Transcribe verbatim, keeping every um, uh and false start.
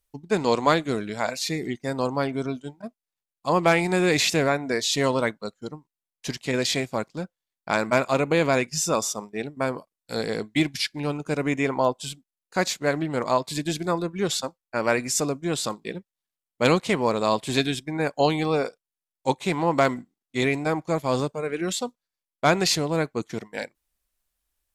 Bu bir de normal görülüyor. Her şey ülkede normal görüldüğünden. Ama ben yine de işte ben de şey olarak bakıyorum. Türkiye'de şey farklı. Yani ben arabaya vergisiz alsam diyelim. Ben e, bir buçuk milyonluk arabayı diyelim altı yüz kaç ben bilmiyorum altı yüz yedi yüz bin alabiliyorsam yani vergisiz alabiliyorsam diyelim. Ben okey bu arada altı yüz yedi yüz binle on yılı okeyim ama ben gereğinden bu kadar fazla para veriyorsam ben de şey olarak bakıyorum yani.